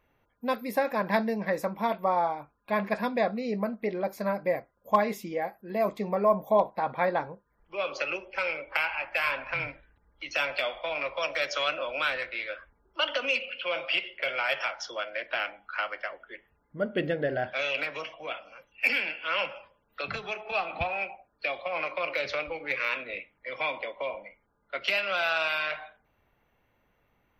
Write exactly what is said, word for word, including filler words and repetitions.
นักวิชาการท่านหนึ่งให้สัมภาษณ์ว่าการกระทำแบบนี้มันเป็นลักษณะแบบควายเสียแล้วจึงมาล้อมคอกตามภายหลังร่วมสรุปทั้งพระอาจารย์ทั้งที่จ้างเจ้าของนครไกรสอนออกมาจังซี่ก็มันก็มีส่วนผิดกันหลายภาคส่วนในตามข้าพเจ้าคิดมันเป็นจังได๋ล่ะเออในบทความ เอ้าก็คือบทความของเจ้าของนครไกรสอนพรหมวิหารนี่ในห้องเจ้าของนี่ก็เขียนว่า